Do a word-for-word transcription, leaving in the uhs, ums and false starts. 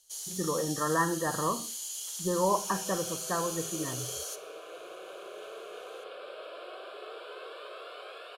en Roland Garros llegó hasta los octavos de final.